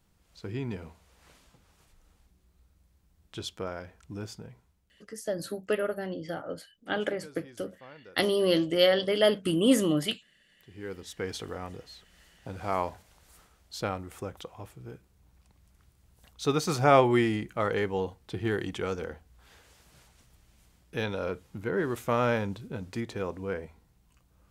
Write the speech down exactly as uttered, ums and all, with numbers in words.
So he knew. Just by listening. Que están súper organizados al respecto a nivel del, del alpinismo, ¿sí? To hear the space around us and how sound reflects off of it. So this is how we are able to hear each other in a very refined and detailed way.